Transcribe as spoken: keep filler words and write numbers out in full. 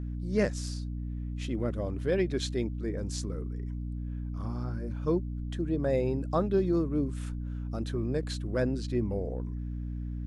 Yes, she went on very distinctly and slowly. I hope to remain under your roof until next Wednesday morn.